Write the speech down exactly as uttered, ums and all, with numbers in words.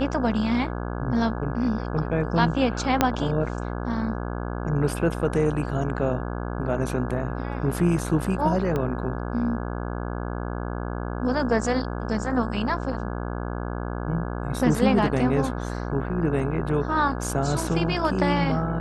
ये तो बढ़िया है, मतलब उन, उनका एक हम काफी अच्छा है बाकी। और हाँ। नुसरत फतेह अली खान का गाने सुनते हैं। हम्म, सूफी सूफी वो कहा जाएगा उनको। हम्म, वो तो गजल गजल हो गई ना फिर, हम्म, सूफी गजलें भी तो गाते हैं कहेंगे, वो। सूफी भी तो कहेंगे जो हाँ, सूफी सांसों भी होता की है। माँ